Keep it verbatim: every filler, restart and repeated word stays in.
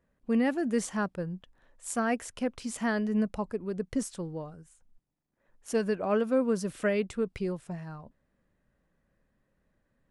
Whenever this happened, Sikes kept his hand in the pocket where the pistol was, so that Oliver was afraid to appeal for help.